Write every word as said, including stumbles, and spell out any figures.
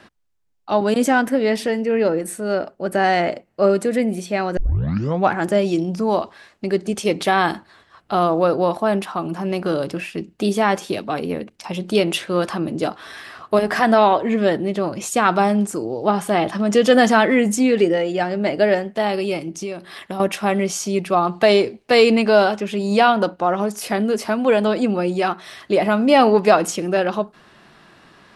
哦，我印象特别深，就是有一次我在，呃，就这几天我在晚上在银座那个地铁站，呃，我我换乘它那个就是地下铁吧，也还是电车，他们叫，我就看到日本那种下班族，哇塞，他们就真的像日剧里的一样，就每个人戴个眼镜，然后穿着西装，背背那个就是一样的包，然后全都全部人都一模一样，脸上面无表情的，然后